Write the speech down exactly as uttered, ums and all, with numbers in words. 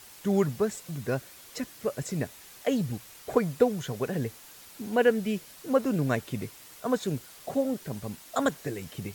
Tour bus ꯑꯗꯨꯗ ꯆꯠꯄ ꯑꯁꯤꯅ ꯑꯩꯕꯨ ꯈꯣꯏꯗꯧ ꯁꯥꯎꯒꯠꯍꯜꯂꯦ ꯃꯔꯝꯗꯤ ꯃꯗꯨ ꯅꯨꯡꯉꯥꯏꯈꯤꯗꯦ ꯑꯃꯁꯨꯡ ꯈꯣꯡ ꯊꯝꯐꯝ ꯑꯃꯠꯇ ꯂꯩꯈꯤꯗꯦ꯫